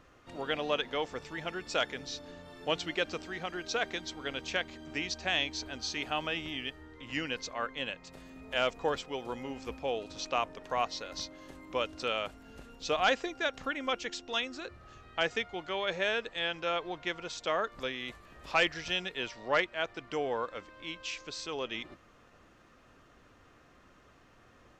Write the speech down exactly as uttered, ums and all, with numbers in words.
We're going to let it go for three hundred seconds. Once we get to three hundred seconds, we're going to check these tanks and see how many uni units are in it. Uh, of course, we'll remove the pole to stop the process. But uh, so I think that pretty much explains it. I think we'll go ahead and uh, we'll give it a start. The hydrogen is right at the door of each facility.